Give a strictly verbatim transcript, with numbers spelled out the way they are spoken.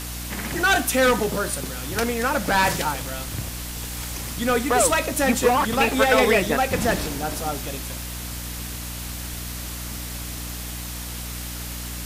You're not a terrible person, bro. You know what I mean? You're not a bad guy, bro. You know, you bro, just like attention. You, you like, yeah, yeah, no yeah. You like attention. That's what I was getting to.